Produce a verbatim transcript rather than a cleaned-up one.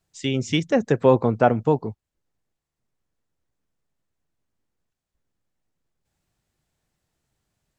Si insistes, te puedo contar un poco.